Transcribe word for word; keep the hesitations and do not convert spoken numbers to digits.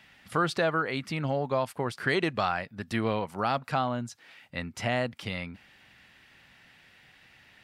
First ever eighteen-hole golf course created by the duo of Rob Collins and Tad King.